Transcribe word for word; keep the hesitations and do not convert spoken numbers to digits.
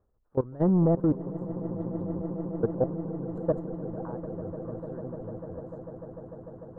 For men never do, but only